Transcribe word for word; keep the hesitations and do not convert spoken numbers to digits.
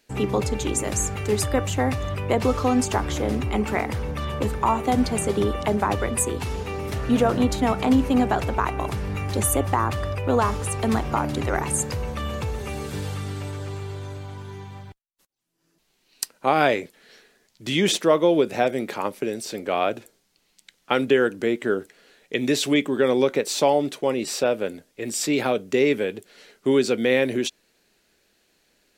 people to Jesus through scripture, biblical instruction, and prayer, with authenticity and vibrancy. You don't need to know anything about the Bible. Just sit back, relax, and let God do the rest. Hi. Do you struggle with having confidence in God? I'm Derek Baker, and this week we're going to look at Psalm twenty-seven and see how David, who is a man who's